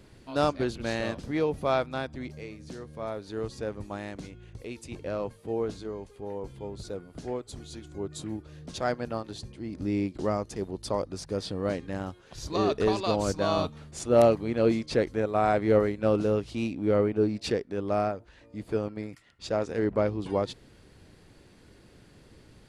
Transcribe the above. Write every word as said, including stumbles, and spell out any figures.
Numbers, man. three oh five, nine three eight, oh five oh seven, Miami. A T L four oh four, four seven four, two six four two. Chime in on the Street League Roundtable Talk discussion right now. Slug, it, it's going up, down. Slug, we know you checked it live. You already know Lil Heat. We already know you checked it live. You feel me? Shout out to everybody who's watching.